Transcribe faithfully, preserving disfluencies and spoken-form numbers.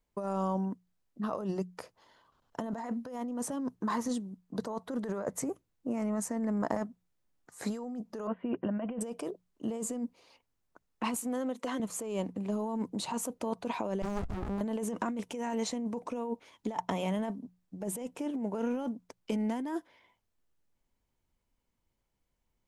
هقول لك، انا بحب يعني مثلا ما احسش بتوتر دلوقتي. يعني مثلا لما أب- في يومي الدراسي لما اجي اذاكر لازم احس ان انا مرتاحه نفسيا، اللي هو مش حاسه بتوتر حواليا ان انا لازم اعمل كده علشان بكره و... لا يعني انا بذاكر مجرد ان انا